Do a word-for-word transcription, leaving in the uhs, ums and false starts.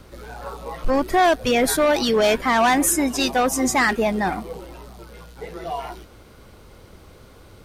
不特别说以为台湾四季都是夏天呢。